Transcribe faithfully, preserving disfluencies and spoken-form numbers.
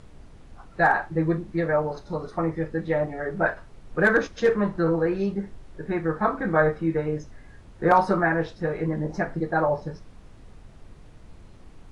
that they wouldn't be available until the twenty-fifth of January, but whatever shipment delayed the Paper Pumpkin by a few days, they also managed to, in an attempt to get that all to